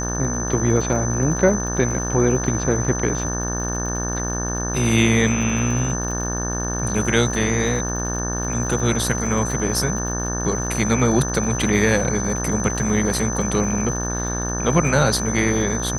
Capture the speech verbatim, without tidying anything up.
en tu vida? O sea, nunca tener, poder utilizar el G P S. Eh, yo creo que nunca poder usar de nuevo G P S, porque no me gusta mucho la idea de tener que compartir mi ubicación con todo el mundo. No por nada, sino que